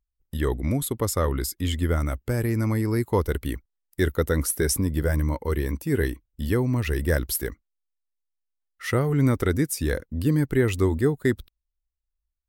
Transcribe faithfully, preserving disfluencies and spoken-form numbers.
jog mūsų pasaulis išgyvena pereinamąjį laikotarpį ir kad ankstesni gyvenimo orientyrai jau mažai gelbsti. Šaulino tradicija gimė prieš daugiau kaip